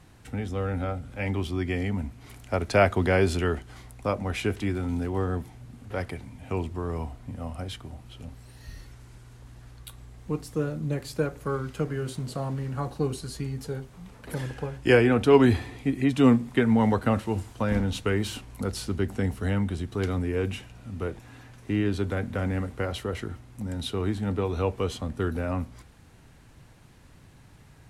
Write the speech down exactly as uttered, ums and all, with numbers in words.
He's learning how angles of the game and how to tackle guys that are a lot more shifty than they were back at Hillsboro, you know, high school. So, what's the next step for Toby Osunsami, and how close is he to coming to play? Yeah, you know, Toby, he, he's doing getting more and more comfortable playing in space. That's the big thing for him because he played on the edge, but he is a dy- dynamic pass rusher, and so he's going to be able to help us on third down.